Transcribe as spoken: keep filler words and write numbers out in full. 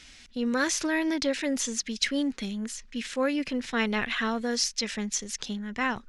You must learn the differences between things before you can find out how those differences came about.